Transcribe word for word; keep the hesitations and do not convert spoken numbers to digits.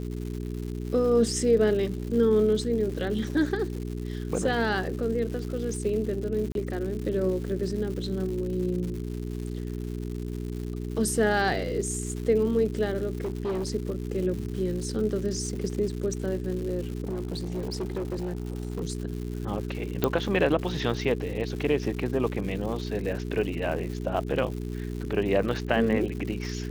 Oh, sí, vale. No, no soy neutral. O Bueno, sea, con ciertas cosas sí intento no implicarme, pero creo que soy una persona muy... O sea, es- tengo muy claro lo que pienso y por qué lo pienso, entonces sí que estoy dispuesta a defender una posición, sí creo que es la justa. ok. En todo caso, mira, es la posición siete. Eso quiere decir que es de lo que menos eh, le das prioridad. Está, pero tu prioridad no está en Ujú. el gris.